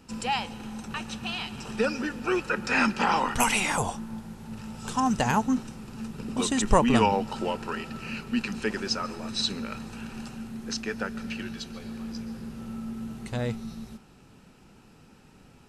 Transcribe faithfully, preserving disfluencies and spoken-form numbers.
Dead. I can't. Then reroute the damn power. Bloody hell. Calm down. What's Look, his problem? If we all cooperate, we can figure this out a lot sooner. Let's get that computer display. Okay.